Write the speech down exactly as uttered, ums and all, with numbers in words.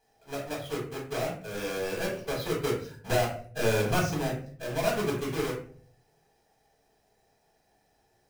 la, la sotto qua, eh, qua sotto da eh, Massimo eh, Morato, perché quello